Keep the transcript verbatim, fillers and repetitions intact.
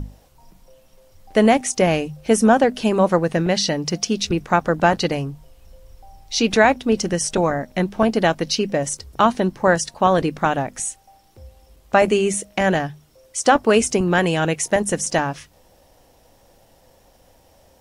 The next day, his mother came over with a mission to teach me proper budgeting. She dragged me to the store and pointed out the cheapest, often poorest quality products. Buy these, Anna. Stop wasting money on expensive stuff.